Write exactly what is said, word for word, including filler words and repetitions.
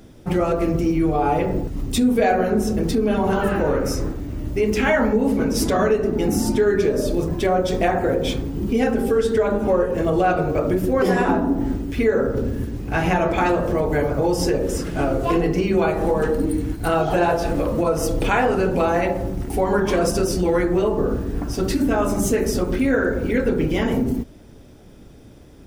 Drug and D U I, two veterans, and two mental health courts. The entire movement started in Sturgis with Judge Eckridge. He had the first drug court in eleven, but before that, Pierre uh, had a pilot program in oh six uh, in a D U I court uh, that was piloted by former Justice Lori Wilbur. So two thousand six, so Pierre, you're the beginning.